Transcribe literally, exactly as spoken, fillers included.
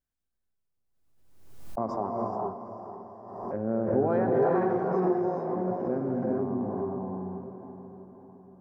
اه صح صح. آه هو يعني